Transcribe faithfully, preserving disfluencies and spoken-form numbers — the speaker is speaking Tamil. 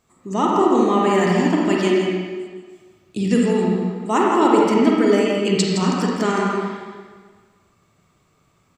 வாப்பாவை அறியாத பையன், இதுவும் வாய்ப்பாவை தின்ன பிள்ளை என்று பார்த்துத்தான்